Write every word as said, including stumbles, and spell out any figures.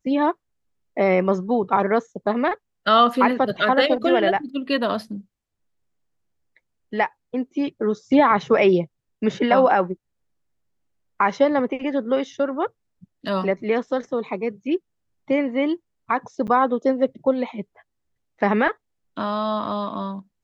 ترصيها آه، مظبوط على الرص، فاهمه؟ اه في ناس عارفه بت... آه، تقريبا الحركه دي كل ولا الناس لا؟ بتقول كده اصلا. لا، انتي رصيها عشوائيه، مش اللي اه. هو قوي، عشان لما تيجي تدلقي الشوربه اه. اللي هي الصلصه والحاجات دي تنزل عكس بعض وتنزل في كل حته، فاهمه؟ اه. اه. اه.